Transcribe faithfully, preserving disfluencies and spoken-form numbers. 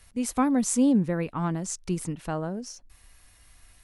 These farmers seem very honest, decent fellows.